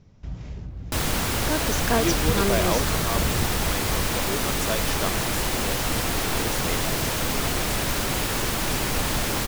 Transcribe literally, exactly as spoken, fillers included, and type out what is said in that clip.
Как искать Hier wurde bei английский? Ausgrabungen aus der Römerzeit Stammlisten des Meeres.